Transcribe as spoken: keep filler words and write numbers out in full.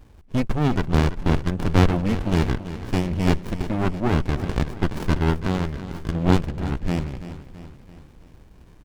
He told administrators about a week later, saying he had secured work as an expert fitter of diamonds and wanted to retain me.